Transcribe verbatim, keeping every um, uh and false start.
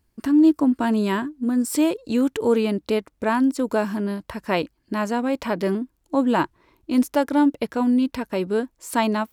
नोंथांनि कम्पानीया मोनसे youth अ'रियेन्टेड brand जौगाहोनो थाखाय नाजाबाय थादों, अब्ला इनस्टाग्राम एकाउन्टनि थाखायबो साइन आप।